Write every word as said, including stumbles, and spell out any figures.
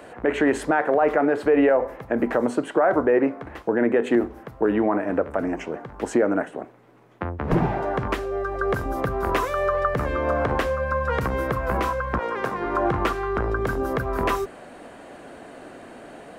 Make sure you smack a like on this video and become a subscriber, baby. We're gonna get you where you wanna end up financially. We'll see you on the next one.